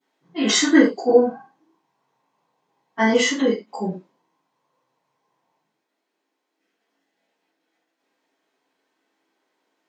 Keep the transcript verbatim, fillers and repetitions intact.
일 수도 있고 아닐 수도 있고.